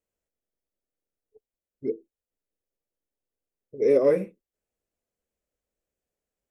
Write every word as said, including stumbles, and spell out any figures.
ال إيه آي.